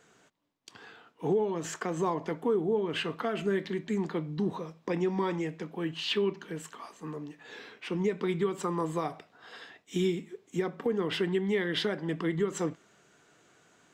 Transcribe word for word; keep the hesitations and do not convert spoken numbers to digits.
Голос сказал, такой голос, что каждая клетинка духа, понимание такое четкое сказано мне, что мне придется назад. И я понял, что не мне решать, мне придется